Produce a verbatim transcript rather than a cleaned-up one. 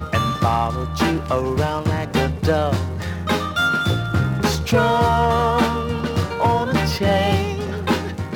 and followed you around like a dove, strung on a chain.